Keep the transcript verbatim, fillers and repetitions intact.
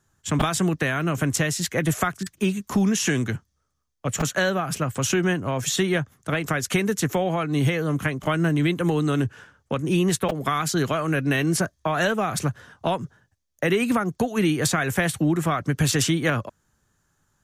som var så moderne og fantastisk, at det faktisk ikke kunne synke. Og trods advarsler fra sømænd og officerer, der rent faktisk kendte til forholdene i havet omkring Grønland i vintermånederne, hvor den ene storm rasede i røven af den anden, og advarsler om, at det ikke var en god idé at sejle fast rutefart med passagerer